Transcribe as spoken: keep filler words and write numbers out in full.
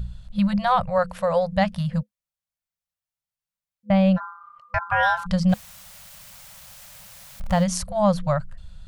He would not work for old Becky, who saying does not. That is squaw's work.